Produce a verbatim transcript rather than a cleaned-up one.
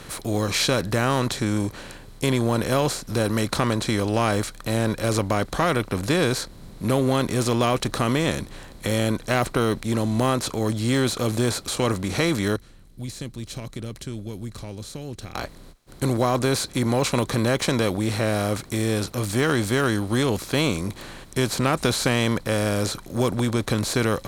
or shut down to anyone else that may come into your life. And as a byproduct of this, no one is allowed to come in. And after, you know, months or years of this sort of behavior, we simply chalk it up to what we call a soul tie. And while this emotional connection that we have is a very, very real thing, it's not the same as what we would consider